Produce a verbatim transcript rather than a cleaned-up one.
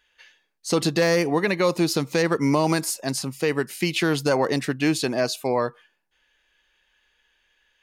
So today we're going to go through some favorite moments and some favorite features that were introduced in S four.